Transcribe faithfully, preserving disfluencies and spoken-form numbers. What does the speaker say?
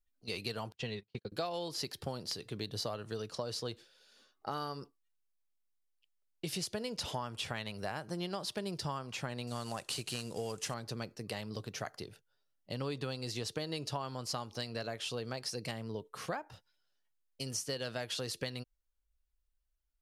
yeah, you get an opportunity to kick a goal, six points. It could be decided really closely. Um, if you're spending time training that, then you're not spending time training on like kicking or trying to make the game look attractive. And all you're doing is you're spending time on something that actually makes the game look crap instead of actually spending